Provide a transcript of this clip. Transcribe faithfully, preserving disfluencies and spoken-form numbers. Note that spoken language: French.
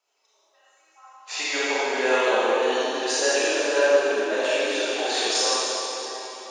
Figure populaire dans le pays, le statut notable de Matthieu se trouve sur Saint-Denis.